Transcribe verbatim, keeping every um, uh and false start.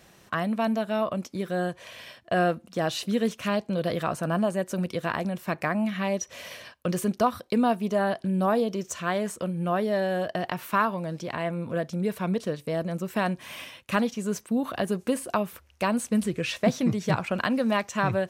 Einwanderer und ihre äh, ja, Schwierigkeiten oder ihre Auseinandersetzung mit ihrer eigenen Vergangenheit. Und es sind doch immer wieder neue Details und neue äh, Erfahrungen, die einem oder die mir vermittelt werden. Insofern kann ich dieses Buch also bis auf ganz winzige Schwächen, die ich ja auch schon angemerkt habe,